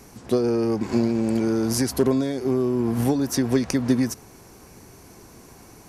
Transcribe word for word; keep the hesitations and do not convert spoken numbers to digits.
Зі сторони вулиці Вояків-Девіцьких